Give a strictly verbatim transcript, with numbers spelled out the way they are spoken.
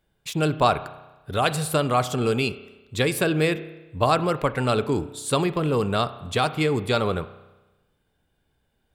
National park Rajasthan రాష్ట్రంలోని జైసల్మేర్, బార్మర్ పట్టణాలకు సమీపంలో ఉన్న జాతీయ ఉద్యానవనం.